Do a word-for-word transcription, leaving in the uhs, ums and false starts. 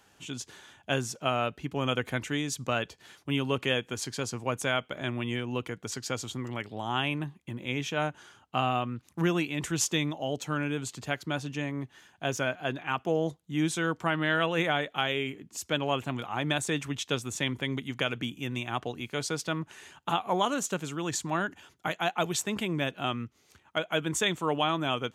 as uh, people in other countries. But when you look at the success of WhatsApp and when you look at the success of something like Line in Asia, um, really interesting alternatives to text messaging. As a, an Apple user primarily, I, I spend a lot of time with iMessage, which does the same thing, but you've got to be in the Apple ecosystem. Uh, a lot of this stuff is really smart. I, I, I was thinking that um, I, I've been saying for a while now that